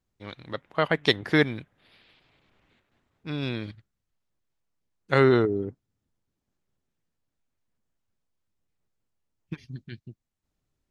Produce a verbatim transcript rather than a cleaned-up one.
แบบค่อยๆเก่งขึ้นอืมเออ